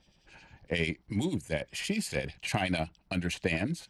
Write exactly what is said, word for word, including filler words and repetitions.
a move that she said China understands